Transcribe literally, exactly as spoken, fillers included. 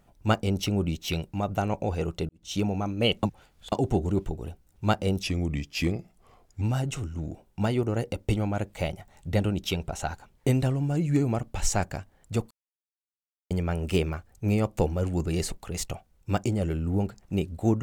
Ma en chieng' odiochieng' ma dhano ohero tedo chiemo mamit ma opogore opogore. Ma en chieng' odiochieng' ma joluo mayudore e pinywa mar Kenya dendo ni chieng' Pasaka. E ndalo mar yweyo mar Pasaka, jo piny mangima ng'iyo tho mar Ruodhwa Yesu Kristo ma inyalo luong ni Good